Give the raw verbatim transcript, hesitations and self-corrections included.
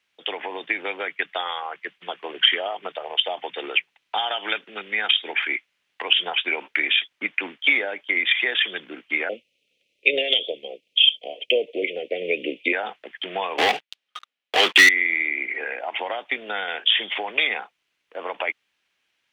τροφοδοτεί βέβαια και, τα, και την ακροδεξιά με τα γνωστά αποτελέσματα. Άρα βλέπουμε μια στροφή προς την αυστηροποίηση. Η Τουρκία και η σχέση με την Τουρκία είναι ένα κομμάτι. Αυτό που έχει να κάνει με την Τουρκία, εκτιμώ εγώ, ότι αφορά την συμφωνία Ευρωπαϊκής